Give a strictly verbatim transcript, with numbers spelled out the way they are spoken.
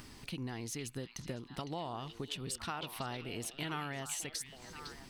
recognize is that the, the law, which was codified as N R S six